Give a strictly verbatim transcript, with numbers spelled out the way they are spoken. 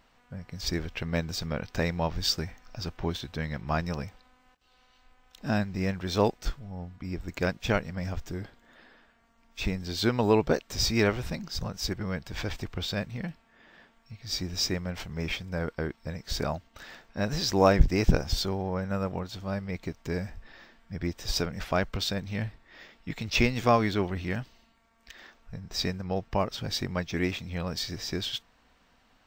I can save a tremendous amount of time, obviously, as opposed to doing it manually. And the end result will be of the Gantt chart. You might have to change the zoom a little bit to see everything. So let's say we went to fifty percent here. You can see the same information now out in Excel. Uh, this is live data, so in other words, if I make it uh, maybe to seventy-five percent here, you can change values over here. And say in the mold part, so I say my duration here, let's say this was